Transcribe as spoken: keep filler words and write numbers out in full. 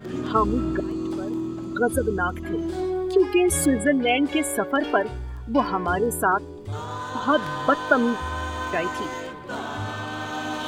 हम गाइड पर गजबनाक थे क्योंकि स्विट्जरलैंड के सफर पर वो हमारे साथ बहुत बदतमीज गाई थी।